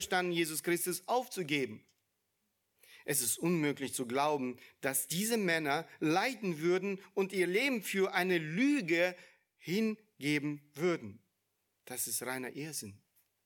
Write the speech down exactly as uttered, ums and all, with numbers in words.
standen, Jesus Christus aufzugeben. Es ist unmöglich zu glauben, dass diese Männer leiden würden und ihr Leben für eine Lüge hingeben würden. Das ist reiner Irrsinn.